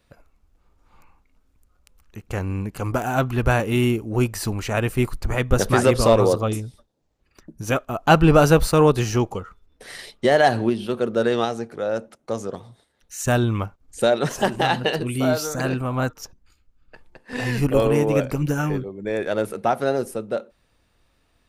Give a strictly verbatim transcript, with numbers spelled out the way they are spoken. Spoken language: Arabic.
كان كان بقى قبل بقى ايه ويجز ومش عارف ايه، كنت بحب كان في اسمع ايه زاب بقى وانا ثروت. صغير. زي... قبل بقى زي ثروت الجوكر. يا لهوي الجوكر ده ليه معاه ذكريات قذرة. سلمى. سلمى. سلمى ما تقوليش سلمى. سلمى مات. ايوه الاغنيه دي كانت هو جامده قوي. الأغنية أنا، أنت عارف إن أنا بتصدق